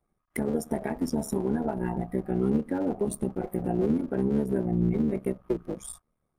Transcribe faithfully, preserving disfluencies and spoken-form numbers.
Cal destacar que és la segona vegada que Canonical aposta per Catalunya per a un esdeveniment d'aquest tipus.